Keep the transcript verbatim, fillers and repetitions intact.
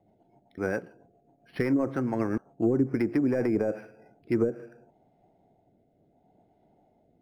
இவர் Shane Watson மகனுடன் ஓடி பிடித்து விளையாடுகிறார். இவர்